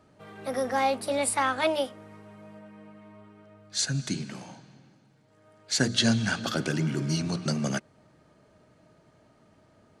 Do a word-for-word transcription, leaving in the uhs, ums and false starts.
Nagagalit sila sa akin eh. Santino, sadyang napakadaling lumimot ng mga